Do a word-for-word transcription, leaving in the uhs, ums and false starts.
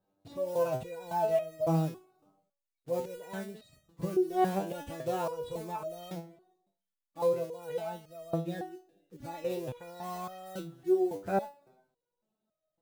سورة آل عمران. وبالأمس كنا نتدارس معنا قول الله عز وجل: فإن حاجوك